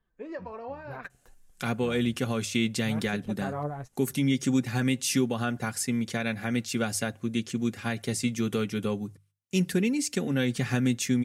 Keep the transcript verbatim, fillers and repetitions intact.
قبایلی که حاشیه جنگل بودن. گفتیم یکی بود همه چی رو با هم تقسیم میکردن، همه چی وسط بود، یکی بود هر کسی جدا جدا بود. اینطوری نیست که اونایی که همه چی رو